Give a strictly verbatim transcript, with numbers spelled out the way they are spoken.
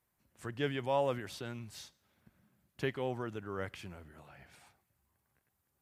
forgive you of all of your sins, take over the direction of your life.